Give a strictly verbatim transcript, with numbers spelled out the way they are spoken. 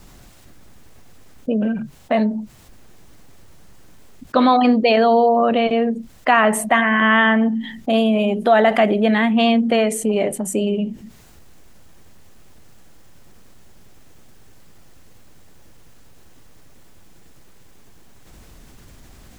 Sí, ven- como vendedores, Castán, eh, toda la calle llena de gente, sí, es así.